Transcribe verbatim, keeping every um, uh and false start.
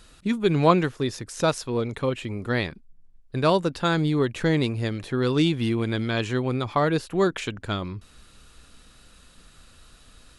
You've been wonderfully successful in coaching Grant, and all the time you were training him to relieve you in a measure when the hardest work should come.